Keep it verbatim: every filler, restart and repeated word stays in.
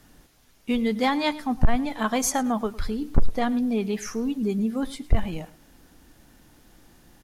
Une dernière campagne a récemment repris pour terminer les fouilles des niveaux supérieurs.